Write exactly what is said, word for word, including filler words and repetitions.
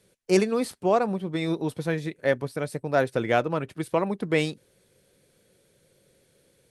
ele não explora muito bem o- os personagens, é, personagens secundários, tá ligado, mano? Tipo, explora muito bem.